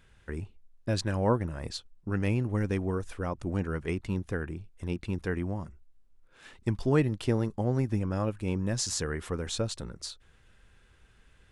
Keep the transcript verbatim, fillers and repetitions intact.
as now organized, remained where they were throughout the winter of eighteen thirty and eighteen thirty-one, employed in killing only the amount of game necessary for their sustenance.